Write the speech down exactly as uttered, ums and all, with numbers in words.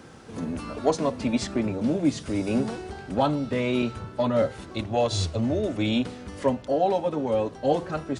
It was not T V screening, a movie screening, One Day on Earth. It was a movie from all over the world, all countries